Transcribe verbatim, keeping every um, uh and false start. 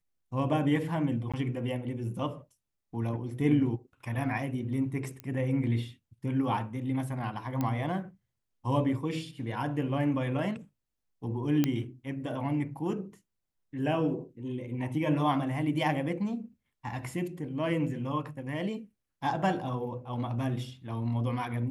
هو بقى بيفهم البروجكت ده بيعمل ايه بالظبط. ولو قلت له كلام عادي بلين تكست كده انجلش، قلت له عدل لي مثلا على حاجه معينه، هو بيخش بيعدل لاين باي لاين، وبيقول لي ابدا رن الكود. لو ال- النتيجه اللي هو عملها لي دي عجبتني، هاكسبت اللاينز اللي هو كتبها لي، اقبل او او ما اقبلش. لو الموضوع ما عجبنيش